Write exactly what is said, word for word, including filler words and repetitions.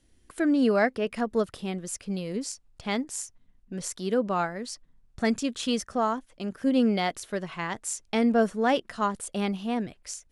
From New York, a couple of canvas canoes, tents, mosquito bars, plenty of cheesecloth, including nets for the hats, and both light cots and hammocks.